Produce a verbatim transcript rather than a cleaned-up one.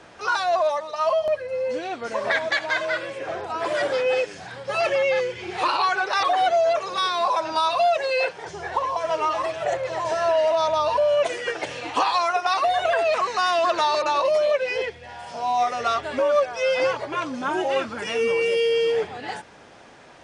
Lord, Lordy. Lordy. Lord, Lord, Lord, Lordy. Lord, Lordy. Lord, Lordy. Lord, Lord, Lord, Lordy. Lord, Lordy. Mamma,